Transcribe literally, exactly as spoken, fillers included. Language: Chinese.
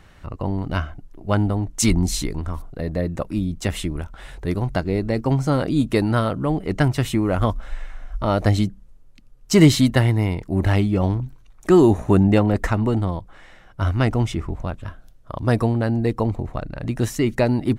啊，讲啊，阮拢真诚吼，来来乐意接受啦。就是讲，大家来讲啥意见啊，拢会当接受啦吼。啊，但是这个时代呢，有内容，佮有分量的刊物吼，啊，莫讲是违法啦，啊，莫讲咱咧讲违法啦。你个世间一